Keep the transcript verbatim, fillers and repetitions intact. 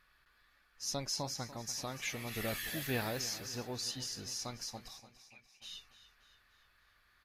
cinq cent cinquante-cinq chemin de la Prouveiresse, zéro six, cinq cent trente Paris